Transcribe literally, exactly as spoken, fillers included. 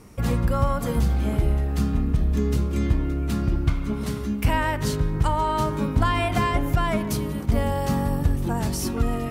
Your golden hair, catch all the light, I'd fight to death, I swear.